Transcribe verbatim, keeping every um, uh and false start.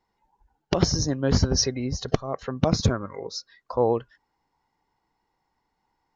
Buses in most of the cities depart from bus terminals called